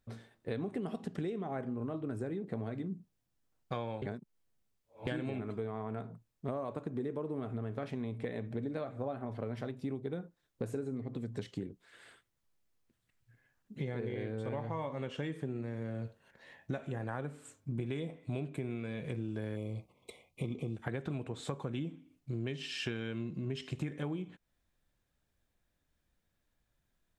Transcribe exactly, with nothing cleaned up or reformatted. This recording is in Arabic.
آه، ممكن نحط بلاي مع رونالدو نازاريو كمهاجم اه يعني. يعني اكيد يعني انا ب... ممكن. انا اه اعتقد بيليه برضو، ما احنا ما ينفعش ان ك- بيليه ده طبعا احنا ما اتفرجناش عليه كتير وكده، بس لازم نحطه في التشكيله. يعني آه بصراحة أنا شايف إن لا، يعني عارف بيليه ممكن ال ال- الحاجات المتوثقة ليه مش مش كتير قوي.